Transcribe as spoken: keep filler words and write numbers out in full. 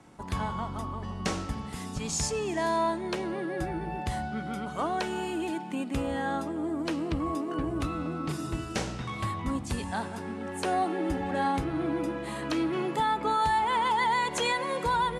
一世人不予伊治疗，每一暗总有人不敢过情关